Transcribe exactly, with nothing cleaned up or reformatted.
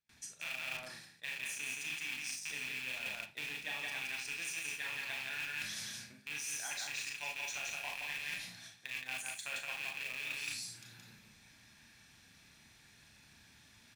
Uh, and this is T T's in the, uh, in the downtown. So this is the downtown area. This is actually just called the Trash Pop Line, and that's the Trash Pop Line.